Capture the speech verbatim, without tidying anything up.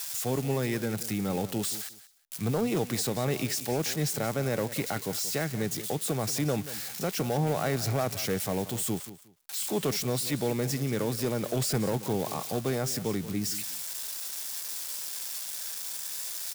Formule jeden v tíme Lotus. Mnohí opisovali ich spoločne strávené roky ako vzťah medzi otcom a synom, za čo mohol aj vzhľad šéfa Lotusu. V skutočnosti bol medzi nimi rozdiel len osem rokov a obaja si boli blízki.